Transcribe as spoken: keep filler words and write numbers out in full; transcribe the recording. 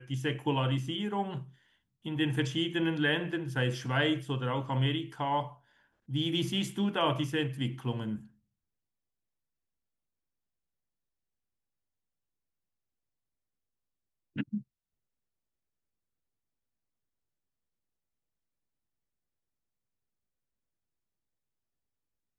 die Säkularisierung in den verschiedenen Ländern, sei es Schweiz oder auch Amerika. Wie, wie siehst du da diese Entwicklungen?